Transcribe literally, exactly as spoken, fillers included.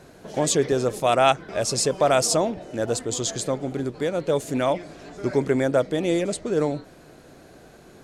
Com certeza fará essa separação, né, das pessoas que estão cumprindo pena até o final do cumprimento da pena, e aí elas poderão